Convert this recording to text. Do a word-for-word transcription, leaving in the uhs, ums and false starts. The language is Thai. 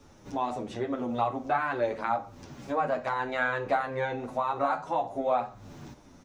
มรสุมชีวิตมันรุมเร้าทุกด้านเลยครับไม่ว่าจะการงานการเงินความรักครอบครัว